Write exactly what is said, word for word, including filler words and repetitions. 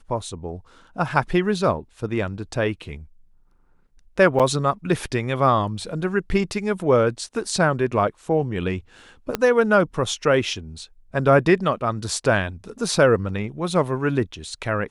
possible, a happy result for the undertaking. There was an uplifting of arms and a repeating of words that sounded like formulae, but there were no prostrations, and I did not understand that the ceremony was of a religious character.